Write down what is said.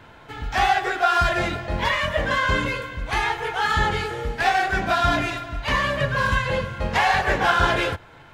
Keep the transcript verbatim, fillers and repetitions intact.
Everybody, everybody, everybody, everybody, everybody, everybody.